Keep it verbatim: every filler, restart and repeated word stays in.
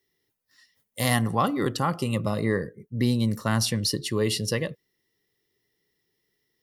And while you were talking about your being in classroom situations, I got